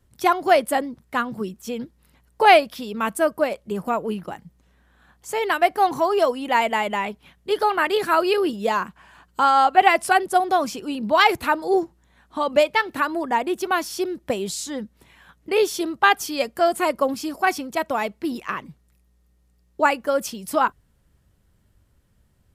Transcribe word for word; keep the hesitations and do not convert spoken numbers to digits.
江惠珍、江惠珍过去嘛做过立法委员，所以若要讲好友谊来来来，你讲若你好友谊啊，呃，要来选总统是为无爱贪污，吼，袂当贪污来。你即马新北市，你新北市的果菜公司发生遮大的弊案，歪歌起错。